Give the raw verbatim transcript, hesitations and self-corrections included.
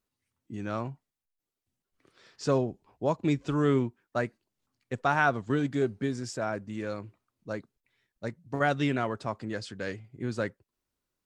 you know? So walk me through, like, if I have a really good business idea, like, like Bradley and I were talking yesterday, he was like,